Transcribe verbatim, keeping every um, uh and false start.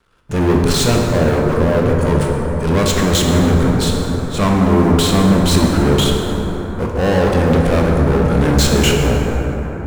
They were beset by a crowd of illustrious mendicants, some moved, some obsequious, but all indefatigable and insatiable.